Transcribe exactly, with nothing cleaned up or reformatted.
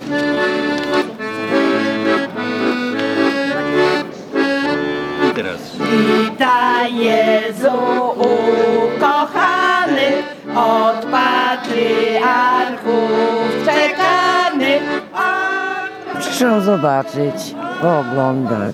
I teraz. Witaj Jezu ukochany, od patriarchów czekany. Przyszłam zobaczyć, pooglądać.